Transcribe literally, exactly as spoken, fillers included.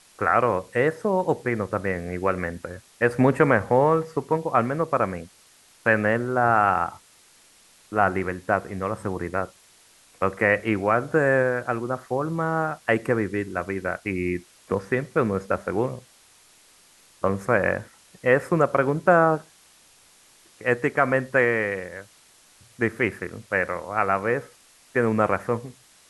Claro, eso opino también igualmente. Es mucho mejor, supongo, al menos para mí, tener la, la libertad y no la seguridad. Porque igual de alguna forma hay que vivir la vida y no siempre uno está seguro. Entonces, es una pregunta éticamente difícil, pero a la vez tiene una razón.